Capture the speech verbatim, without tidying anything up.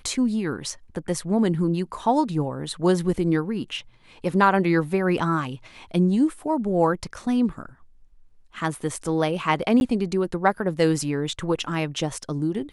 two years that this woman whom you called yours was within your reach, if not under your very eye, and you forbore to claim her. Has this delay had anything to do with the record of those years to which I have just alluded?